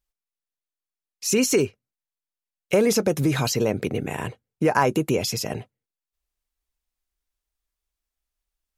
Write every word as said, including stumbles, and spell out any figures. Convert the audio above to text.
Sisi! Elisabeth vihasi lempinimeään, ja äiti tiesi sen.